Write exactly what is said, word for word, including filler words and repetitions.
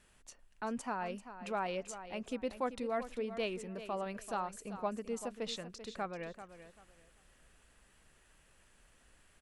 Untie, dry it, and keep it for two or three days in the following sauce in quantity sufficient to cover it.